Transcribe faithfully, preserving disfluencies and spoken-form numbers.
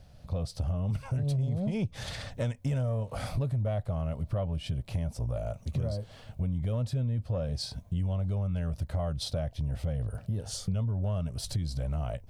close to home on mm-hmm. T V. And, you know, looking back on it, we probably should have canceled that because right. when you go into a new place, you want to go in there with the cards stacked in your favor. Yes. Number one, it was Tuesday night.